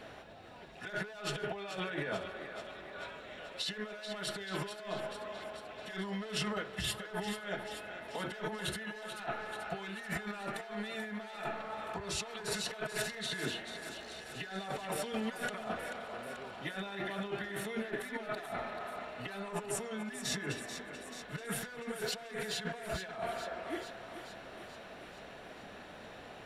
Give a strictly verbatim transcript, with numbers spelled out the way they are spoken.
Δεν χρειάζονται πολλά λόγια. Σήμερα είμαστε εδώ και νομίζουμε, πιστεύουμε ότι έχουμε στείλει ένα πολύ δυνατό μήνυμα προς όλες τις κατευθύνσεις για να πάρθουν μέτρα, για να ικανοποιηθούν αιτήματα, για να δοθούν λύσεις. Δεν θέλουμε τσάι και συμπάθεια.